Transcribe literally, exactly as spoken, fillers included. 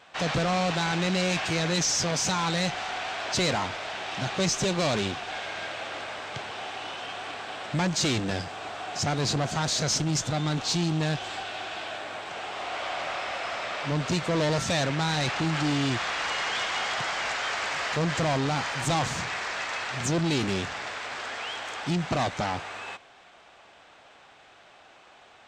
Però da Nenè che adesso sale, c'era da questi Ogori, Mancin sale sulla fascia sinistra, Mancin, Monticolo lo ferma e quindi controlla Zoff, Zurlini, Improta,